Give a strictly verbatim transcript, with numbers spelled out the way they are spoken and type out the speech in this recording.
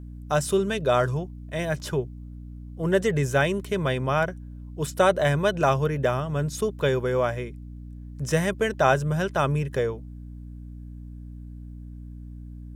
असुलु में ॻाढ़ो ऐं अछो, उन जे डिज़ाइन खे मइमार उस्ताद अहमद लाहोरी ॾांहुं मंसूब कयो वियो आहे, जंहिं पिणु ताजमहल तामीर कयो।